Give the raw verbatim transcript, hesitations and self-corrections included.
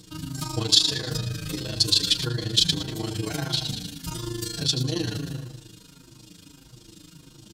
Once there, he left his experience to anyone who asked. As a man,